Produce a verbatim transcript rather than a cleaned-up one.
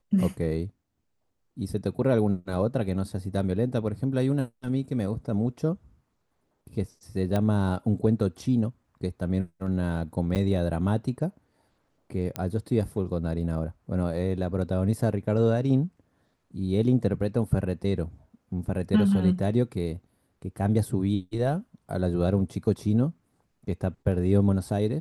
Ok. ¿Y se te ocurre alguna otra que no sea así tan violenta? Por ejemplo, hay una a mí que me gusta mucho, que se llama Un cuento chino, que es también una comedia dramática, que ah, yo estoy a full con Darín ahora. Bueno, eh, la protagoniza Ricardo Darín y él interpreta a un ferretero, un ferretero Ujú. solitario que, que cambia su vida al ayudar a un chico chino que está perdido en Buenos Aires